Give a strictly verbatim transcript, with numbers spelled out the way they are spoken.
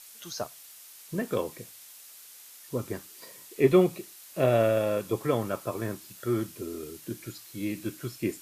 tout ça. D'accord, ok. Je vois bien. Et donc, euh, donc là, on a parlé un petit peu de, de tout ce qui est, de tout ce qui est